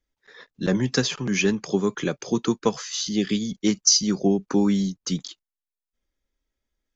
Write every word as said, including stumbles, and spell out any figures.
La mutation du gène provoque la protoporphyrie érythropoïétique.